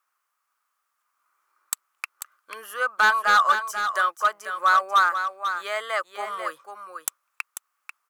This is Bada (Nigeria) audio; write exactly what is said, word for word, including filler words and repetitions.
Nzue banga oti dan Cote d'Ivoire wa yele komoe.